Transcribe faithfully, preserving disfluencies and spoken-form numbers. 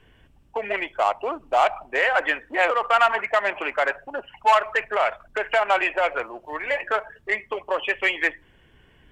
comunicatul dat de Agenția Europeană a Medicamentului, care spune foarte clar că se analizează lucrurile, că există un proces, o investiție